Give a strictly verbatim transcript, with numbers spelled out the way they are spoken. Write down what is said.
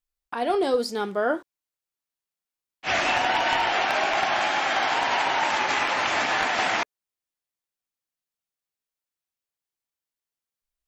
I don't know his number.